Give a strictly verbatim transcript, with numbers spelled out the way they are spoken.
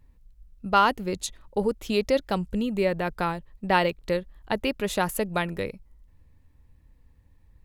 ਬਾਅਦ ਵਿੱਚ ਉਹ ਥੀਏਟਰ ਕੰਪਨੀ ਦੇ ਅਦਾਕਾਰ, ਡਾਇਰੈਕਟਰ ਅਤੇ ਪ੍ਰਸ਼ਾਸਕ ਬਣ ਗਏ।